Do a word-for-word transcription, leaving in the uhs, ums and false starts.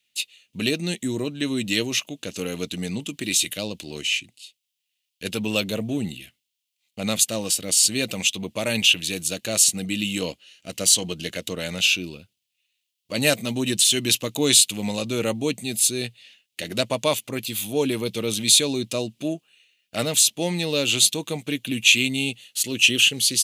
бледную и уродливую девушку, которая в эту минуту пересекала площадь. Это была Горбунья. Она встала с рассветом, чтобы пораньше взять заказ на белье от особы, для которой она шила. Понятно будет все беспокойство молодой работницы, когда, попав против воли в эту развеселую толпу, она вспомнила о жестоком приключении, случившемся с